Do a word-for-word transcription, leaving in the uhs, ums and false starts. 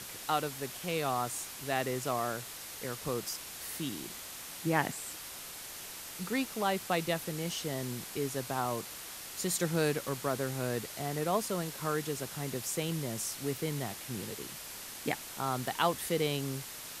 out of the chaos that is our, air quotes, feed. Yes. Greek life, by definition, is about sisterhood or brotherhood, and it also encourages a kind of sameness within that community. Yeah. Um, the outfitting,